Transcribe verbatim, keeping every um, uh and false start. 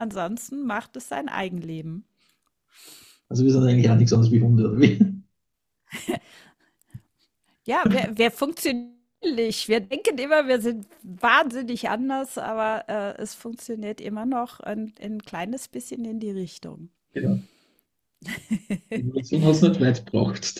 ansonsten macht es sein Eigenleben. Also wir sind eigentlich auch nichts anderes wie Hunde, oder wie? Ja, wir, wir funktionieren nicht. Wir denken immer, wir sind wahnsinnig anders, aber äh, es funktioniert immer noch ein, ein kleines bisschen in die Richtung. Genau. Evolution hat es nicht weit gebraucht.